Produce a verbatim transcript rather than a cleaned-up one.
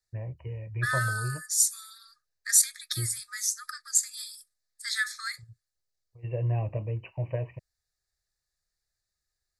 né? Que é bem famosa. Ah, sim. Eu sempre E, quis ir, mas nunca consegui ir. Você já foi? pois é, não, também te confesso que